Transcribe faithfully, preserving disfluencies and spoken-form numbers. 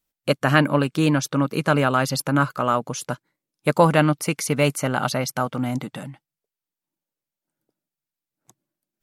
että hän oli kiinnostunut italialaisesta nahkalaukusta ja kohdannut siksi veitsellä aseistautuneen tytön.